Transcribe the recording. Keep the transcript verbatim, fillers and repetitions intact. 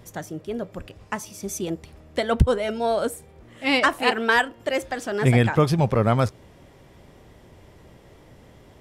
está sintiendo, porque así se siente. Te lo podemos eh, afirmar eh, tres personas en acá. En el próximo programa